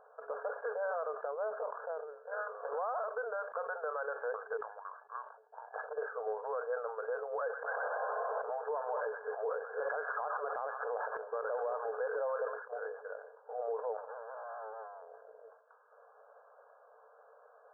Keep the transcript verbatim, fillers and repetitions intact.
فاستدار التواصل خارجيا وقبلنا قبلنا ملفات نحدث الموضوع لأنه مليان مؤثر موضوع مؤثر مؤثر ساعات ما تعرفش روحك هو مبادرة ولا مش مبادرة هو موضوع